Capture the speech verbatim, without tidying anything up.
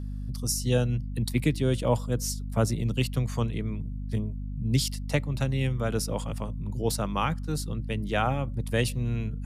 interessieren, entwickelt ihr euch auch jetzt quasi in Richtung von eben den Nicht-Tech-Unternehmen, weil das auch einfach ein großer Markt ist? Und wenn ja, mit welchen